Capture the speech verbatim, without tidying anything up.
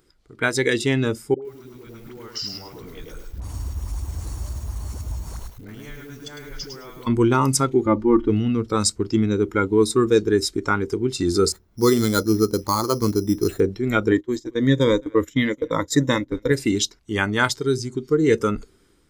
Per piace che scende forte dove da dorso molto mjete. Ambulanca ku ka bërë të mundur transportimin e të plagosurve drejt spitalit të Bulqizës. Burime nga bluzat e bardha bën të ditur se dy nga drejtuesit e mjeteve të përfshirë në këtë aksident të trefisht janë jashtë rrezikut për jetën.